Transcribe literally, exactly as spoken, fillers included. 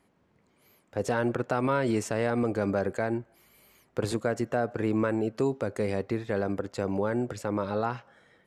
Bacaan pertama, Yesaya menggambarkan bersukacita beriman itu bagai hadir dalam perjamuan bersama Allah